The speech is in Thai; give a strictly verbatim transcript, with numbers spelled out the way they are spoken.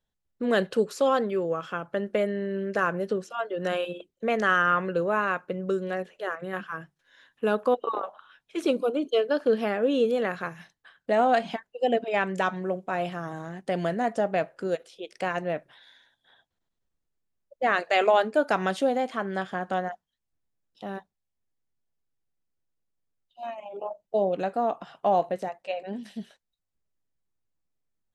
เหมือนถูกซ่อนอยู่อะค่ะ เป็น เป็นดาบเนี่ยถูกซ่อนอยู่ในแม่น้ำ หรือว่าเป็นบึง อะไรสักอย่างเนี่ยค่ะ แล้วก็ที่จริงคนที่เจอก็คือแฮร์รี่นี่แหละค่ะ แล้วแฮร์รี่ก็เลยพยายามดำลงไปหา แต่เหมือนน่าจะแบบเกิดเหตุการณ์แบบ ทุกอย่าง แต่รอนก็กลับมาช่วยได้ทันนะคะตอนนั้น ใช่ ใช่ รอนโกรธแล้วก็ ออกไปจากแก๊ง